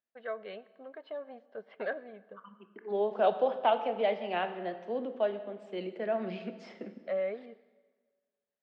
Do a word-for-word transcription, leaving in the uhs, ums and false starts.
de alguém que tu nunca tinha visto, assim, na vida. Ai, que louco. É o portal que a viagem abre, né? Tudo pode acontecer, literalmente. É isso.